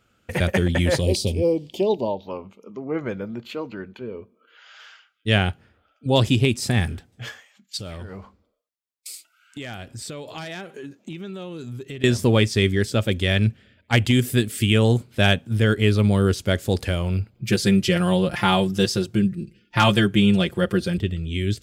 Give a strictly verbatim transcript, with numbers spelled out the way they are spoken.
that they're useless. and, and killed all of them, the women and the children too. Yeah. Well, he hates sand. So true. Yeah. So I, even though it is the white savior stuff again, I do th- feel that there is a more respectful tone just in general, how this has been, how they're being like represented and used.